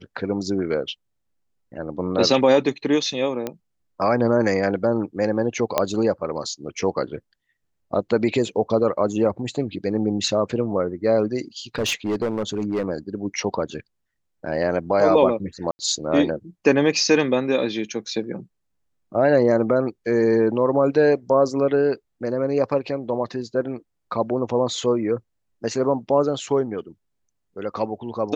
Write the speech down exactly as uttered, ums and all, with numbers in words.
kırmızı biber. Yani E bunlar sen bayağı döktürüyorsun ya oraya. aynen aynen yani ben menemeni çok acılı yaparım aslında. Çok acı. Hatta bir kez o kadar acı yapmıştım ki benim bir misafirim vardı. Geldi iki kaşık yedi ondan sonra yiyemedi. Dedi bu çok acı. Yani, yani bayağı Allah Allah. bakmıştım acısına Bir aynen. denemek isterim. Ben de acıyı çok seviyorum. Aynen yani ben e, normalde bazıları menemeni yaparken domateslerin kabuğunu falan soyuyor. Mesela ben bazen soymuyordum. Böyle kabuklu